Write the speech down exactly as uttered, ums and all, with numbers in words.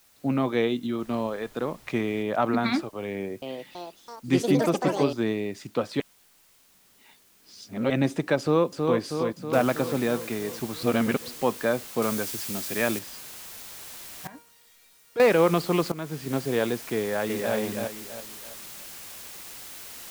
uno gay y uno hetero, que hablan uh-huh. sobre distintos tipos de situaciones. En este caso, pues, pues da la casualidad que sus podcasts fueron de asesinos seriales. Pero no solo son asesinos seriales que hay, hay, hay, hay